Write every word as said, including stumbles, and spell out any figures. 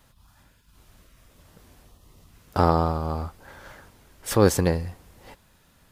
ああ、そうですね。